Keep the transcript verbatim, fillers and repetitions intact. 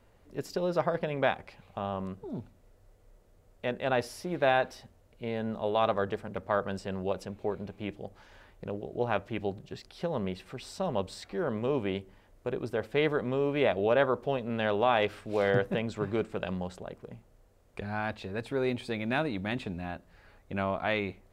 it still is a hearkening back. Um, hmm. and, and I see that in a lot of our different departments in what's important to people. You know, we'll, we'll have people just killing me for some obscure movie, but it was their favorite movie at whatever point in their life where things were good for them, most likely. Gotcha. That's really interesting. And now that you mentioned that, you know, I,